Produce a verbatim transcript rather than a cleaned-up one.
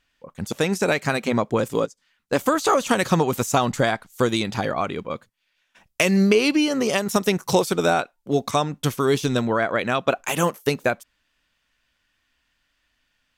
book. And so things that I kind of came up with was, at first I was trying to come up with a soundtrack for the entire audiobook. And maybe in the end, something closer to that will come to fruition than we're at right now. But I don't think that's